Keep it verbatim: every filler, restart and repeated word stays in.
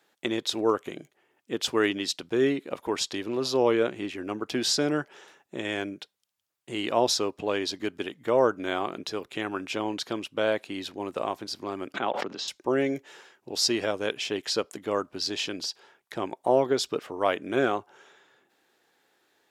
and it's working. It's where he needs to be. Of course, Steven Lozoya, he's your number two center, and he also plays a good bit at guard now until Cameron Jones comes back. He's one of the offensive linemen out for the spring. We'll see how that shakes up the guard positions come August, but for right now,